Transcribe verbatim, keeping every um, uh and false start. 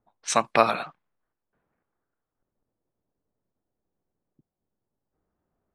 Sympa là.